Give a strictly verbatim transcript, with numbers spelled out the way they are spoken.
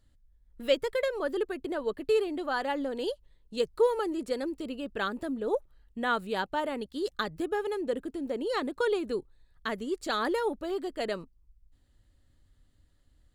వెతకడం మొదలుపెట్టిన ఒకటి రెండు వారాల్లోనే ఎక్కువ మంది జనం తిరిగే ప్రాంతంలో నా వ్యాపారానికి అద్దె భవనం దొరుకుతుందని అనుకోలేదు. అది చాలా ఉపయోగకరం.